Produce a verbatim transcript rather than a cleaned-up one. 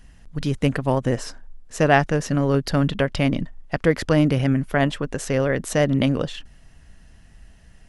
"What do you think of all this?" said Athos in a low tone to D'Artagnan, after explaining to him in French what the sailor had said in English.